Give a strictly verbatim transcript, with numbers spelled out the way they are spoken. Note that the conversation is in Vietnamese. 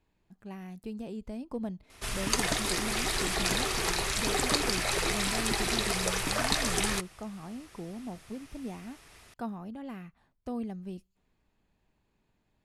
hoặc là chuyên gia y tế của mình để được chẩn đoán cụ thể. Thì thưa quý vị, gần đây thì chương trình có nhận được câu hỏi của một quý khán giả. Câu hỏi đó là: tôi làm việc